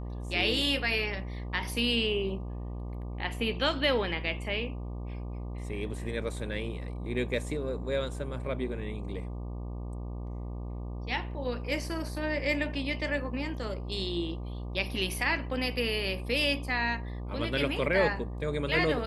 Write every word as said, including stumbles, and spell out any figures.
Y ahí, pues, así, así, dos de una, ¿cachai? Sí, pues sí tiene razón ahí. Yo creo que así voy a avanzar más rápido con el inglés. Ya, pues eso es lo que yo te recomiendo. Y, y agilizar, ponete fecha, ponete los meta. Correos, pues, tengo que mandarlo. Claro,